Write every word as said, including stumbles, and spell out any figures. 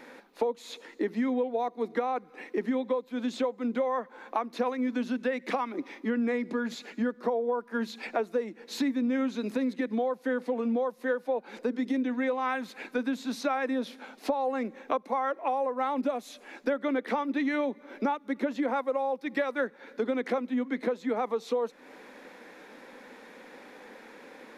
Folks, if you will walk with God, if you will go through this open door, I'm telling you there's a day coming. Your neighbors, your co-workers, as they see the news and things get more fearful and more fearful, they begin to realize that this society is falling apart all around us. They're going to come to you, not because you have it all together. They're going to come to you because you have a source.